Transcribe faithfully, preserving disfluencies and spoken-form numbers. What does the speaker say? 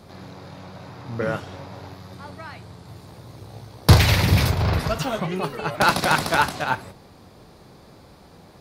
Bruh. Alright. That's how I